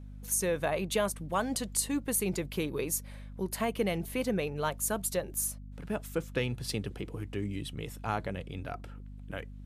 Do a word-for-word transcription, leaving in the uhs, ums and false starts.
survey, just one to two percent of Kiwis will take an amphetamine-like substance. But about fifteen percent of people who do use meth are going to end up, you know,